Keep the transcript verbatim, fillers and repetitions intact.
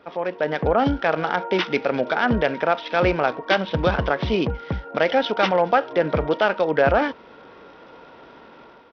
Favorit banyak orang karena aktif di permukaan dan kerap sekali melakukan sebuah atraksi. Mereka suka melompat dan berputar ke udara